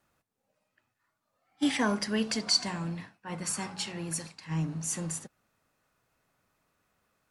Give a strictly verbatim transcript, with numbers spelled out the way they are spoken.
He felt weighted down by the centuries of time since the